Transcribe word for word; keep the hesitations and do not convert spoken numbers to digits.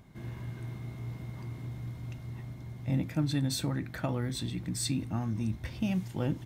And it comes in assorted colors, as you can see on the pamphlet.